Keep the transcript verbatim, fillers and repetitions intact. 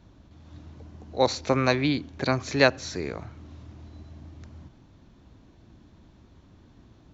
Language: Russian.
Останови трансляцию